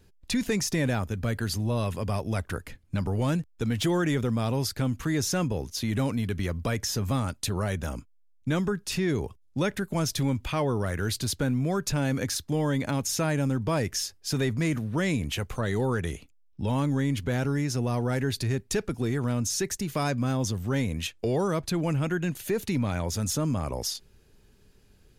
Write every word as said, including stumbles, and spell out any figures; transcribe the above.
Two things stand out that bikers love about Lectric. Number one, the majority of their models come pre-assembled, so you don't need to be a bike savant to ride them. Number two, Lectric wants to empower riders to spend more time exploring outside on their bikes, so they've made range a priority. Long-range batteries allow riders to hit typically around sixty-five miles of range, or up to one hundred fifty miles on some models.